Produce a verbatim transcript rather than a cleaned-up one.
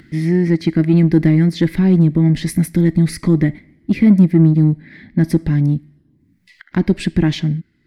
z zaciekawieniem dodając, że fajnie, bo mam szesnastoletnią Skodę i chętnie wymienił na co pani. A to przepraszam.